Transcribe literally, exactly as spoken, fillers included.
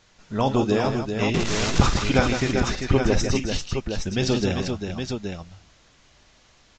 L'endoderme est particularité des triploblastiques, le mésoderme.